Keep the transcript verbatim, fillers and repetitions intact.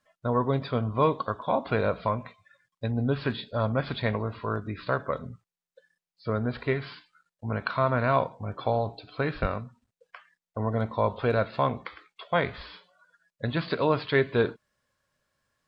Now we're going to invoke or call playDatFunc in the message uh, message handler for the start button. So in this case, I'm going to comment out my call to playSound, and we're going to call playDatFunc twice. And just to illustrate that